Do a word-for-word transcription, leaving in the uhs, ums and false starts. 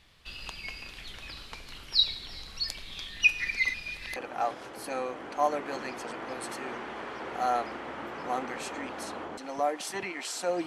Kind of out, so taller buildings as opposed to um, longer streets. In a large city, you're so